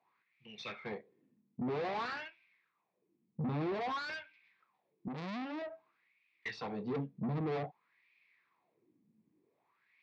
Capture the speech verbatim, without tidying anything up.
Donc ça fait moins, moins, moins, et ça veut dire non, non.